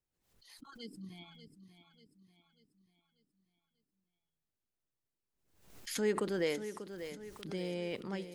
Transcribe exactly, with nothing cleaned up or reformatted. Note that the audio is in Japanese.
そうですね。そういうことです。で、まあ、